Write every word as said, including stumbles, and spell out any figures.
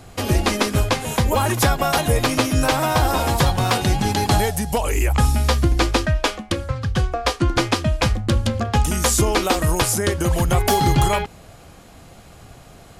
Lady boy qui sont la rosée de Monaco, le grand